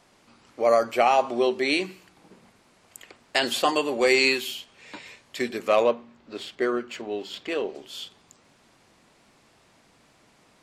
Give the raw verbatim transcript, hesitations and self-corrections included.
what our job will be, and some of the ways to develop the spiritual skills.